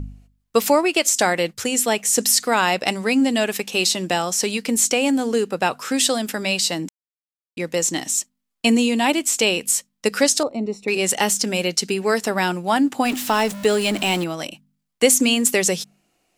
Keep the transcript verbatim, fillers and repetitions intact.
Before we get started, please like, subscribe, and ring the notification bell so you can stay in the loop about crucial information your business. In the United States, the crystal industry is estimated to be worth around one point five billion dollars annually. This means there's a